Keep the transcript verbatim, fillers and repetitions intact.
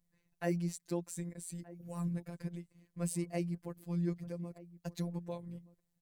ꯑꯩꯒꯤ ꯁ꯭ꯇꯣꯛꯁꯤꯡ ꯑꯁꯤ ꯋꯥꯡꯅ ꯀꯥꯈꯠꯂꯤ, ꯃꯁꯤ ꯑꯩꯒꯤ ꯄꯣꯔꯠꯐꯣꯂꯤꯑꯣꯒꯤꯗꯃꯛ ꯑꯆꯧꯕ ꯄꯥꯎꯅꯤ꯫